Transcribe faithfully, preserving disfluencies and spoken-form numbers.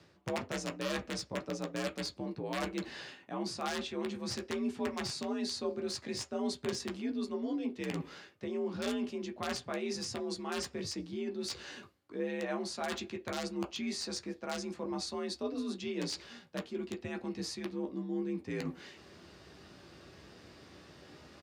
Portas Abertas, portas abertas ponto org. É um site onde você tem informações sobre os cristãos perseguidos no mundo inteiro. Tem um ranking de quais países são os mais perseguidos. É um site que traz notícias, que traz informações todos os dias daquilo que tem acontecido no mundo inteiro.